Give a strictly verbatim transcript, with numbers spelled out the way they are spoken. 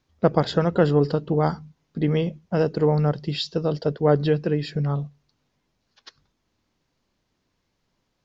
La persona que es vol tatuar primer ha de trobar un artista del tatuatge tradicional.